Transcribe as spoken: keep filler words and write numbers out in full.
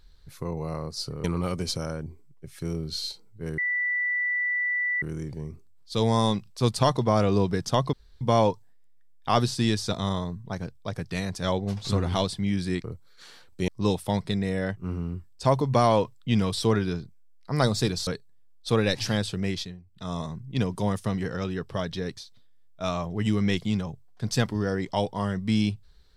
for a while. So, and on the other side, it feels very relieving. So, um, so talk about it a little bit. Talk about, obviously, it's um like a like a dance album, sort mm-hmm. of house music, a little funk in there. Mm-hmm. Talk about, you know, sort of the, I'm not gonna say this, but sort of that transformation. Um, you know, going from your earlier projects, uh, where you were making, you know, contemporary alt R and B,